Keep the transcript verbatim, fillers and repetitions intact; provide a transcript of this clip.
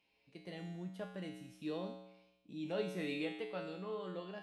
Hay que tener mucha precisión y no, y se divierte cuando uno logra